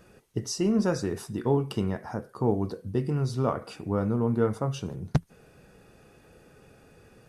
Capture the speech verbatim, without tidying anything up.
It seems as if the old king had called beginner's luck were no longer functioning.